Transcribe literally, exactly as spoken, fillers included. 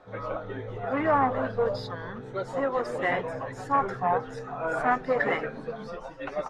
Rue Henri Baudson, zéro sept, cent trente Saint-Péray